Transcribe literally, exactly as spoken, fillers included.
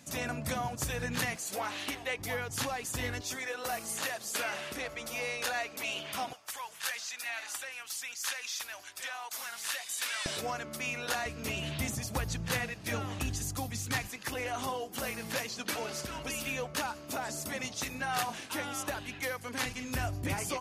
Then I'm gone to the next one. Hit that girl twice and I treat her like stepson. Pimpin', you ain't like me. I'm a professional. They say I'm sensational. Dog when I'm sexing. Wanna be like me? This is what you better do. Eat your Scooby snacks and clear a whole plate of vegetables. But still pop, pot, spinach and all. Can you stop your girl from hanging up?